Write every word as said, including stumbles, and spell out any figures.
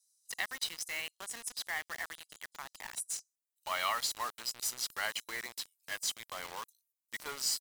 every Tuesday. Listen and subscribe wherever you get your podcasts. Why are smart businesses graduating to NetSuite by Oracle? Because